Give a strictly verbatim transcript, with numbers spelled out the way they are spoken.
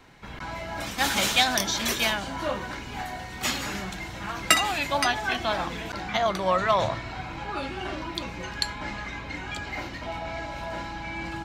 那海鲜很新鲜。哦，이거 맛있어요。还有螺肉。